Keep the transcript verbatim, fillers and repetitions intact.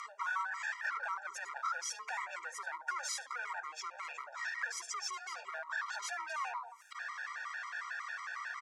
这种核心概念的这种各式各样的一些内容，可是这些内容好像没有